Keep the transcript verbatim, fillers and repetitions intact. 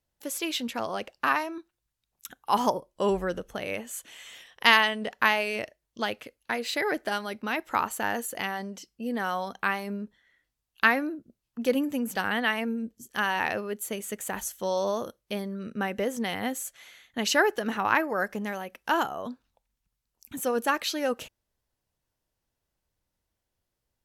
manifestation Trello. Like, I'm all over the place. And I, like, I share with them, like, my process, and, you know, I'm, I'm getting things done. I'm, uh, I would say, successful in my business. And I share with them how I work, and they're like, oh, so it's actually okay